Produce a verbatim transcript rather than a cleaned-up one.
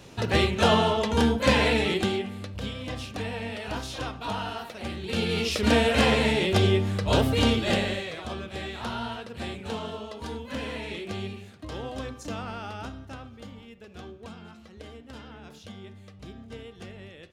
בינו וביני, כי ישמר השבת אל ישמרני, אופי לעולמי עד בינו וביני, בו אמצא תמיד נוח לנפשי, הנה